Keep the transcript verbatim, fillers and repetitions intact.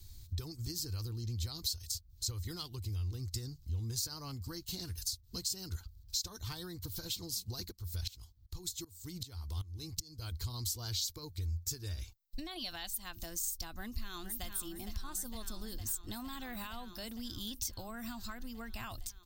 Don't visit other leading job sites. So if you're not looking on LinkedIn, you'll miss out on great candidates like Sandra. Start hiring professionals like a professional. Post your free job on linkedin.com slash spoken today. Many of us have those stubborn pounds that seem impossible to lose, no matter how good we eat or how hard we work out.